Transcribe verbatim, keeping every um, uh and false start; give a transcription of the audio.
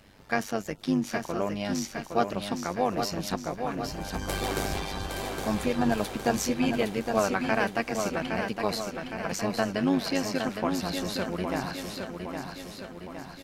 Casas de quince colonias y cuatro socavones en socavones en socavones. Confirman el Hospital Civil y el D I F Guadalajara ataques cibernéticos, presentan denuncias y refuerzan su seguridad.